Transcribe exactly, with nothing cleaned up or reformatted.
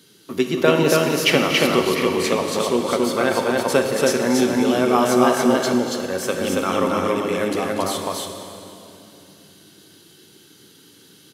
Viditelně zničena toho, že musela poslouchat svého otce zraní bílé vázové emoce, které se v něm nahromadily během zápasu.